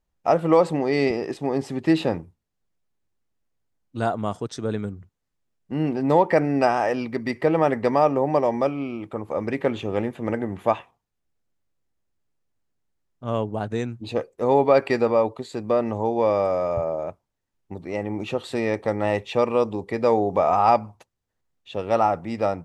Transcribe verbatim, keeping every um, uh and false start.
عارف اللي هو اسمه ايه؟ اسمه انسبيتيشن. لا، ما اخدش بالي منه. امم ان هو كان الج- بيتكلم عن الجماعه اللي هم العمال اللي كانوا في امريكا اللي شغالين في مناجم الفحم. اه، وبعدين؟ مش ه- هو بقى كده بقى، وقصه بقى ان هو مت- يعني شخص كان هيتشرد وكده وبقى عبد، شغال عبيد عند